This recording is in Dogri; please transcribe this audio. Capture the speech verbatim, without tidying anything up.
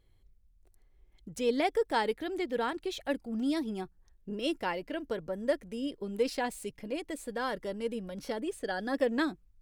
जेल्लै क कार्यक्रम दे दुरान किश अड़कूनियां हियां, में कार्यक्रम प्रबंधक दी उं'दे शा सिक्खने ते सधार करने दी मनशा दी सराह्ना करनां।